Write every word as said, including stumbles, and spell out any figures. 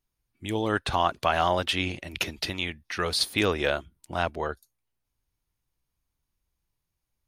Mueller taught biology and continued Drosophila lab work.